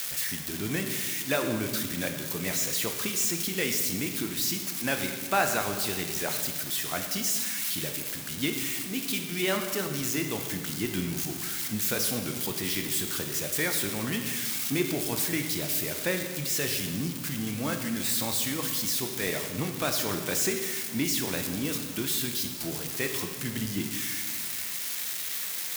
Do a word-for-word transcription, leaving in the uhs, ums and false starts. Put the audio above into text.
la fuite de données. Là où le tribunal de commerce a surpris, c'est qu'il a estimé que le site n'avait pas à retirer les articles sur Altis qu'il avait publiés, mais qu'il lui interdisait d'en publier de nouveaux. Une façon de protéger le secret des affaires, selon lui, mais pour Reflet qui a fait appel, il s'agit ni plus ni moins d'une censure qui s'opère non pas sur le passé, mais sur l'avenir de ce qui pourrait être publié.